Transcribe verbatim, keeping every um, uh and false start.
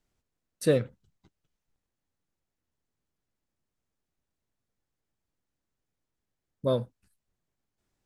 Sí, wow.